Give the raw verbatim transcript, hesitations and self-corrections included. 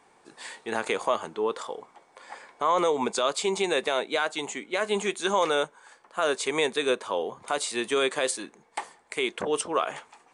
因为它可以换很多头。然后呢，我们只要轻轻的这样压进去，压进去之后呢，它的前面这个头，它其实就会开始可以拖出来。